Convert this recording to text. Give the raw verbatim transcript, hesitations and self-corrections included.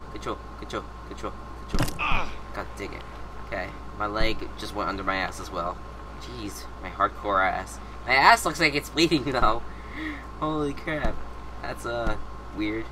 Control, control, control, control. God dang it. Okay, my leg just went under my ass as well. Jeez, my hardcore ass. My ass looks like it's bleeding though. Holy crap. That's, uh, weird.